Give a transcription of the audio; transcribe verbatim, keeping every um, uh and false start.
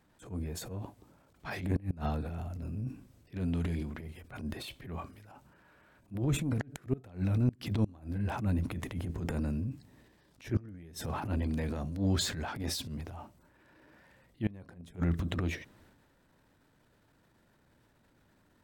속에서 발견해 나아가는 이런 노력이 우리에게 반드시 필요합니다. 무엇인가를 들어달라는 기도만을 하나님께 드리기보다는 주를 위해서 하나님 내가 무엇을 하겠습니다. 연약한 저를 붙들어 주시옵소서.